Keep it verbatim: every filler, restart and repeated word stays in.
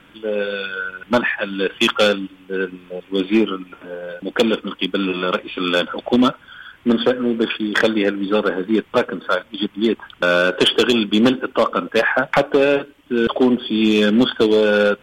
منح الثقة الوزير المكلف من قبل رئيس الحكومة من شأنه باش يخلي الوزارة هذه تراكم ساعة الإيجابيات تشتغل بملء الطاقة نتاعها حتى تكون في مستوى